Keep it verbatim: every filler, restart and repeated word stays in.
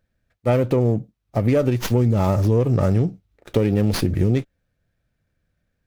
dajme tomu, a vyjadriť svoj názor na ňu, ktorý nemusí byť unik.